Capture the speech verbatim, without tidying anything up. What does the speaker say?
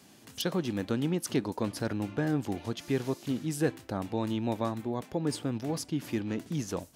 Przechodzimy do niemieckiego koncernu B M W, choć pierwotnie Isetta, bo o niej mowa, była pomysłem włoskiej firmy Iso.